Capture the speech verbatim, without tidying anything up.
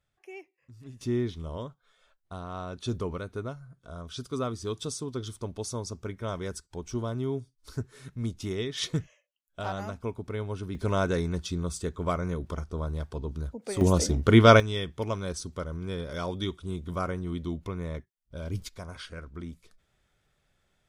Tiež, no. A čo je dobré teda. A všetko závisí od času, takže v tom poslednom sa prikláňa viac k počúvaniu. My tiež. A nakoľko pri ňom môže vykonávať aj iné činnosti, ako varenie, upratovanie a podobne. Úplne súhlasím. Stejne. Pri varení podľa mňa je super. Mne audiokníh k vareniu idú úplne riťka na šerblík.